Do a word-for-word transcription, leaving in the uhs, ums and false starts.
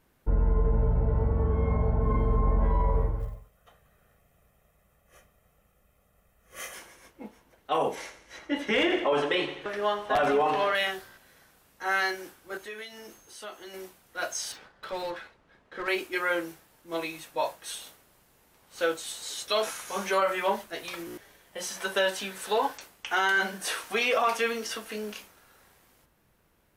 Oh, it's him. Oh, is it me? Everyone, Hi everyone. Gloria. And we're doing something that's called Create Your Own Molly's Box. So it's stuff. Bonjour everyone. That you. This is the thirteenth floor, and we are doing something